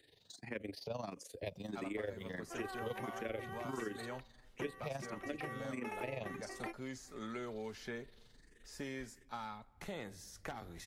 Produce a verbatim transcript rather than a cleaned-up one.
having sellouts at the end of the year here. Just real quick shout out to Brewers. Just passed one hundred million fans. Le Rocher seize à quinze carrés.